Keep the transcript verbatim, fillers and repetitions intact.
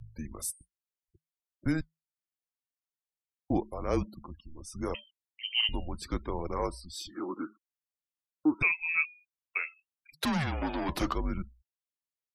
ています。ページを洗うと書きますが、その持ち方を表す仕様です。というものを高める